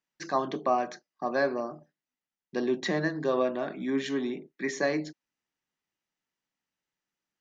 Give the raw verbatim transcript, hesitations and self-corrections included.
His counterpart, however, the lieutenant governor, usually presides